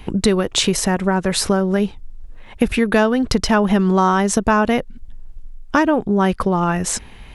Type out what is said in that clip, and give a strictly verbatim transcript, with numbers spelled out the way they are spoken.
"Do it," she said rather slowly. "If you're going to tell him lies about it, I don't like lies."